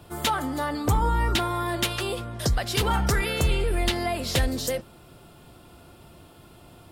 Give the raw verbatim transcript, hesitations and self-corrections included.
Fun and more money, but you a pre-relationship.